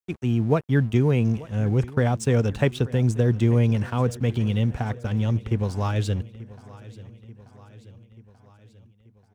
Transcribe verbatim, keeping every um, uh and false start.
what you're doing uh, with Creatio, the types of things they're doing, and how it's making an impact on young people's lives. And